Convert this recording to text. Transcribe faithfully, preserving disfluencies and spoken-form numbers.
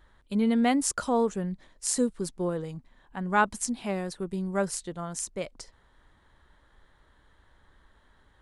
In an immense cauldron, soup was boiling, and rabbits and hares were being roasted on a spit.